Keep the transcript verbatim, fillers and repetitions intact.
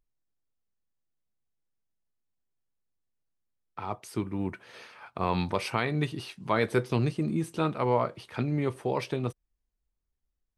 Absolut. Ähm, wahrscheinlich ich war jetzt selbst noch nicht in Island, aber ich kann mir vorstellen, dass